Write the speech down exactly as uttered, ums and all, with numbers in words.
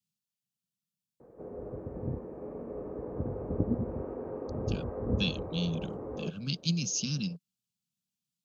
Ya te miro. Déjame iniciar en